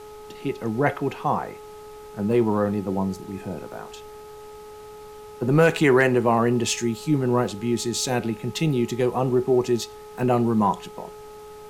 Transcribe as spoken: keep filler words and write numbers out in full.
hit a record high, and they were only the ones that we've heard about. At the murkier end of our industry, human rights abuses sadly continue to go unreported and unremarked upon.